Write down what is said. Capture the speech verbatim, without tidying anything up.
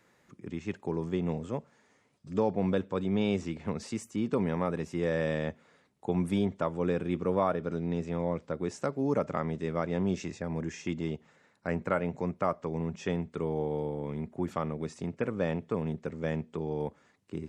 ricircolo venoso. Dopo un bel po' di mesi che ho insistito, mia madre si è convinta a voler riprovare per l'ennesima volta questa cura. Tramite vari amici siamo riusciti a entrare in contatto con un centro in cui fanno questo intervento, un intervento che